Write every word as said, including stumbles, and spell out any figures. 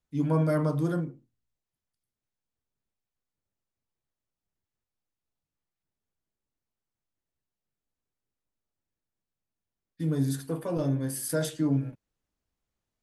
E uma armadura. Sim, mas isso que eu tô falando. Mas você acha que um,